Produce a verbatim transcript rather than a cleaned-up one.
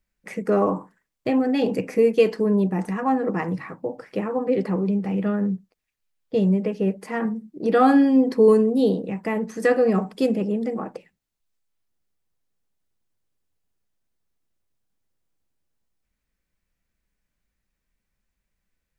그거 때문에 이제 그게 돈이 맞아 학원으로 많이 가고 그게 학원비를 다 올린다 이런 게 있는데 그게 참 이런 돈이 약간 부작용이 없긴 되게 힘든 것 같아요.